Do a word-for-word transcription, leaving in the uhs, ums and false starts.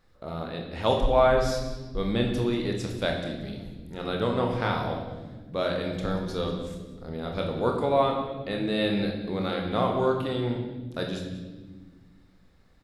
uh, and health-wise, but mentally it's affecting me. And I don't know how, but in terms of, I mean, I've had to work a lot, and then when I'm not working, I just